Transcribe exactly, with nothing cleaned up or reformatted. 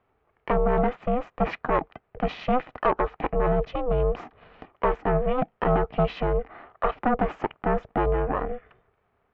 Analysis described the shift among technology names as a reallocation after the sector's banner run.